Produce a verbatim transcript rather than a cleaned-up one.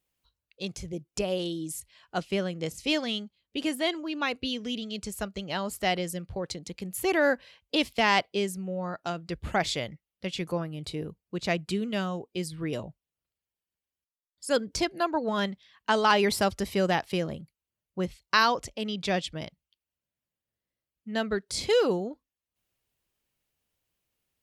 into the days of feeling this feeling, because then we might be leading into something else that is important to consider if that is more of depression that you're going into, which I do know is real. So tip number one, allow yourself to feel that feeling without any judgment. Number two,